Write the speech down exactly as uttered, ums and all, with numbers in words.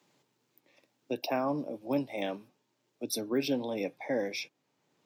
The town of Windham was originally a parish.